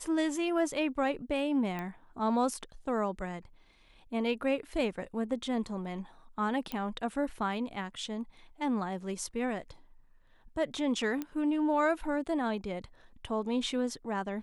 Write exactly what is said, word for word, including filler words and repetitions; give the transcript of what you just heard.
Lizzie was a bright bay mare, almost thoroughbred, and a great favorite with the gentlemen on account of her fine action and lively spirit. But Ginger, who knew more of her than I did, told me she was rather